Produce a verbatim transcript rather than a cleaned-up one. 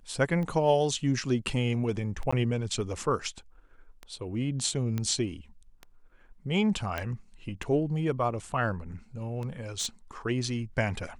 Second calls usually came within twenty minutes of the first, so we'd soon see. Meantime, he told me about a fireman known as Crazy Banta.